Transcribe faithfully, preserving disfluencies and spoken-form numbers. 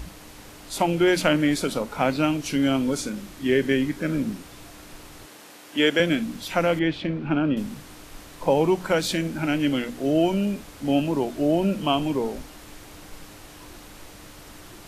성도의 삶에 있어서 가장 중요한 것은 예배이기 때문입니다. 예배는 살아계신 하나님, 거룩하신 하나님을 온 몸으로, 온 마음으로